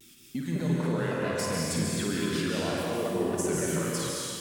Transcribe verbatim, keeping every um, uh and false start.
You can go correct next thing two, three, zero, four. What's the difference?